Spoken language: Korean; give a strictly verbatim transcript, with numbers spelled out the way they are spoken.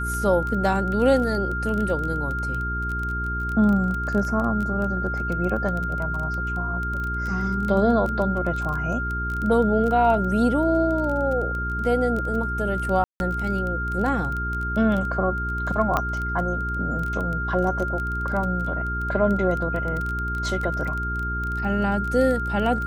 있어. 근데 난 노래는 들어본 적 없는 것 같아. 음, 그 사람 노래들도 되게 위로되는 노래 많아서 좋아하고. 아. 너는 어떤 노래 좋아해? 너 뭔가 위로되는 음악들을 좋아하는 편이구나. 음, 그런 그런 것 같아. 아니, 음, 좀 발라드곡 그런 노래, 그런 류의 노래를 즐겨 들어. 발라드? 발라드